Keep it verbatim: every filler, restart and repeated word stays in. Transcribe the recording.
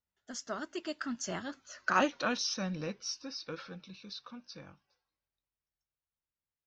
Das dortige Konzert galt als sein letztes öffentliches Konzert.